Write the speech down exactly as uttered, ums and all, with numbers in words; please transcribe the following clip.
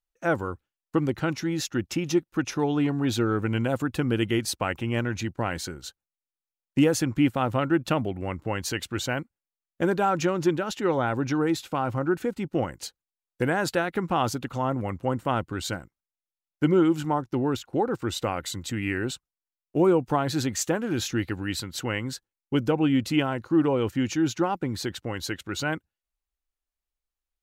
ever from the country's Strategic Petroleum Reserve in an effort to mitigate spiking energy prices. The S and P five hundred tumbled one point six percent, and the Dow Jones Industrial Average erased five hundred fifty points. The Nasdaq Composite declined one point five percent. The moves marked the worst quarter for stocks in two years. Oil prices extended a streak of recent swings, with W T I crude oil futures dropping six point six percent